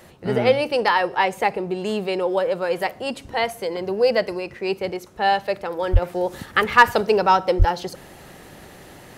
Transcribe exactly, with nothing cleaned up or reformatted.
If there's mm. anything that I, I say I can believe in or whatever, is that each person and the way that they were created is perfect and wonderful and has something about them that's just